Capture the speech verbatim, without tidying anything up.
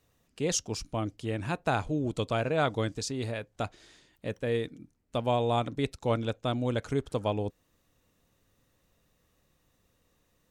keskuspankkien hätähuuto tai reagointi siihen, että, että ei tavallaan bitcoinille tai muille kryptovaluutille